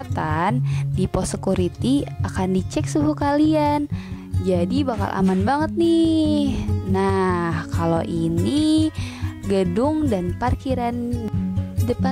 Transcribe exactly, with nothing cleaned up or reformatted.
di pos security akan dicek suhu kalian. Jadi bakal aman banget nih. Nah, kalau ini gedung dan parkiran depan